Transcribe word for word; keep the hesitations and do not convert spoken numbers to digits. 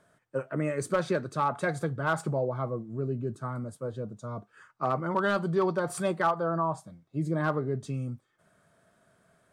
I mean, especially at the top. Texas Tech basketball will have a really good time, especially at the top. Um, and we're going to have to deal with that snake out there in Austin. He's going to have a good team.